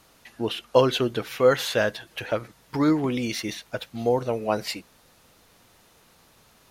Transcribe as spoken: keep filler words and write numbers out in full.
It was also the first set to have pre-releases at more than one city.